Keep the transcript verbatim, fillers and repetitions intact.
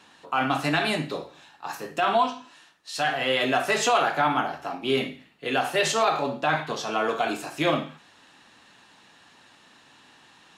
Almacenamiento, aceptamos el acceso a la cámara también, el acceso a contactos, a la localización.